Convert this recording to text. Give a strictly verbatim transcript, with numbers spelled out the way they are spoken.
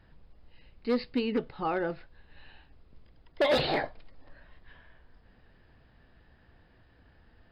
Just being a part of